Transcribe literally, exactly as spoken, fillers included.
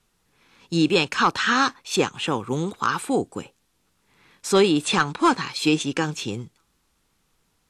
以便靠它享受荣华富贵，所以强迫他学习钢琴。